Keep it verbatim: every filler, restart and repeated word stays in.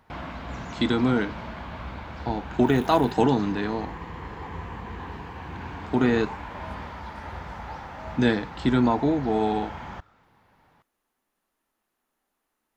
기름을 어, 볼에 따로 덜어놓는데요. 볼에 네 기름하고 뭐